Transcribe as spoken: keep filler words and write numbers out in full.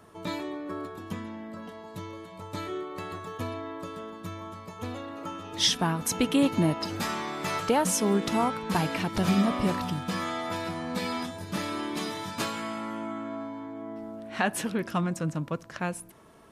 Schwarz begegnet. Der Soul Talk bei Katharina Pirktl. Herzlich willkommen zu unserem Podcast